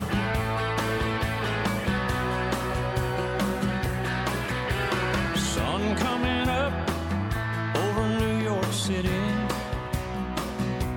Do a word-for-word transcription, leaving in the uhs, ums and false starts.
Sun coming up over New York City.